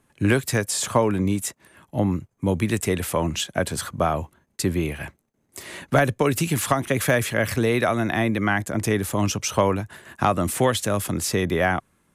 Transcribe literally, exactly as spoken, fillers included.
lukt het scholen niet om mobiele telefoons uit het gebouw te weren. Waar de politiek in Frankrijk vijf jaar geleden al een einde maakte aan telefoons op scholen, haalde een voorstel van het C D A